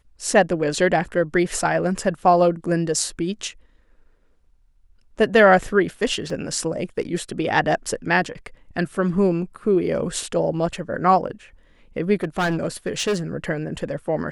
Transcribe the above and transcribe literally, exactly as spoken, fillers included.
said the wizard after a brief silence had followed Glinda's speech, "that there are three fishes in this lake that used to be adepts at magic, and from whom Coo ee oh stole much of her knowledge. If we could find those fishes and return them to their former